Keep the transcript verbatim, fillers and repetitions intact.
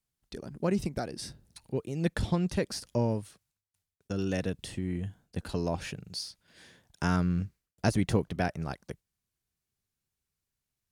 Dylan? Why do you think that is? Well, in the context of the letter to the Colossians, um, as we talked about in like the